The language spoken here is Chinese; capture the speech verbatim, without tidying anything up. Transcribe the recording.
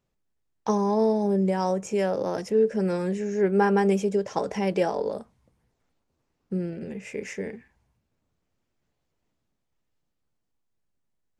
哦，了解了，就是可能就是慢慢那些就淘汰掉了。嗯，是是。